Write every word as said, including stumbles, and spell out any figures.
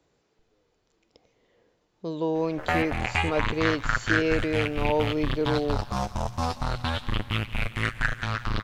лунтик смотреть серию новый друг